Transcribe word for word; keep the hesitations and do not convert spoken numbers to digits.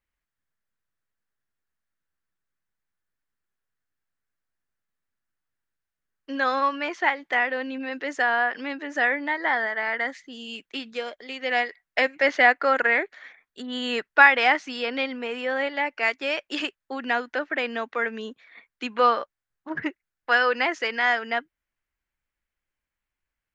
No, me saltaron y me empezaba me empezaron a ladrar así, y yo literal empecé a correr y paré así en el medio de la calle y un auto frenó por mí. Tipo, fue una escena de una